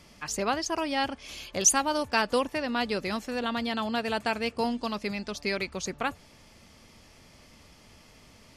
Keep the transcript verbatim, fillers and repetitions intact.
Se va a desarrollar el sábado catorce de mayo de once de la mañana a una de la tarde con conocimientos teóricos y prácticos.